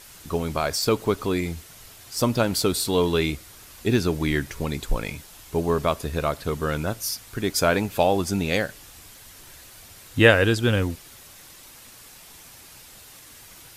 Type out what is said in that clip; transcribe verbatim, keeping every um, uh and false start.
going by so quickly, sometimes so slowly. It is a weird twenty twenty, but we're about to hit October, and that's pretty exciting. Fall is in the air. Yeah, it has been a